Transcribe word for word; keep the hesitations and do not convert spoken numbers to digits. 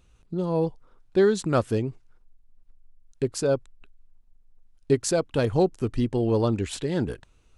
No, there is nothing. Except, except I hope the people will understand it.